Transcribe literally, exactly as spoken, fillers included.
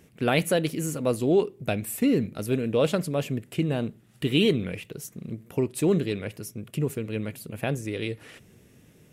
Gleichzeitig ist es aber so, beim Film, also wenn du in Deutschland zum Beispiel mit Kindern drehen möchtest, eine Produktion drehen möchtest, einen Kinofilm drehen möchtest, eine Fernsehserie,